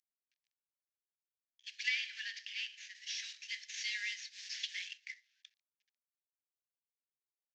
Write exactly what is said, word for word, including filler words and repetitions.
He played Willard Cates in the short-lived series Wolf Lake.